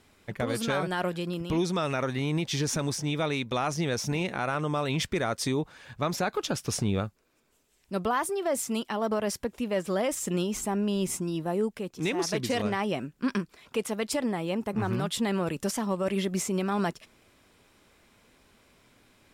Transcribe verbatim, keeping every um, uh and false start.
Plus večer, mal narodeniny. Plus mal narodeniny, čiže sa mu snívali bláznivé sny a ráno mal inšpiráciu. Vám sa ako často sníva? No bláznivé sny, alebo respektíve zlé sny sa mi snívajú, keď Nemusí sa večer najem. Mm-mm. Keď sa večer najem, tak mám uh-huh. nočné mory. To sa hovorí, že by si nemal mať